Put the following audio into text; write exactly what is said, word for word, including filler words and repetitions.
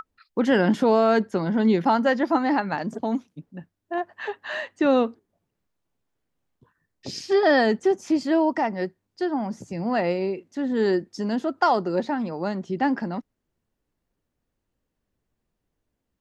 我只能说，怎么说，女方在这方面还蛮聪明的，就是就其实我感觉这种行为就是只能说道德上有问题，但可能